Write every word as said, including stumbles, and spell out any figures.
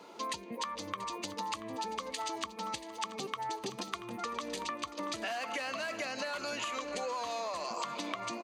ekene ekene lu Chukwu